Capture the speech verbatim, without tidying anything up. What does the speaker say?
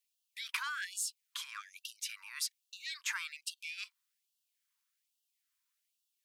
Because, Kiara continues, in training today,